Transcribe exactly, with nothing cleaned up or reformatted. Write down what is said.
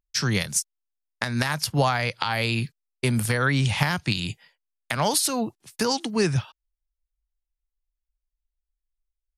nutrients. And that's why I am very happy and also filled with